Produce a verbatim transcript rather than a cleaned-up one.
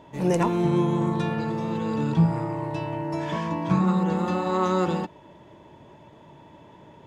내려.